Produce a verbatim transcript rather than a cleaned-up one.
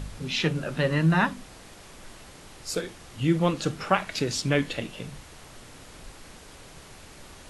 We shouldn't have been in there. So you want to practice note-taking?